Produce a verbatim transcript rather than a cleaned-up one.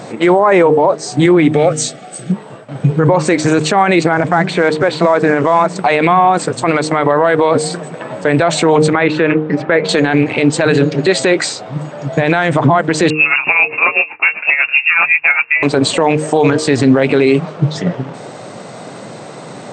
U I L Bots, U E Bots. Robotics is a Chinese manufacturer specialising in advanced A M Rs, autonomous mobile robots, for industrial automation, inspection and intelligent logistics. They're known for high precision and strong performances in regularly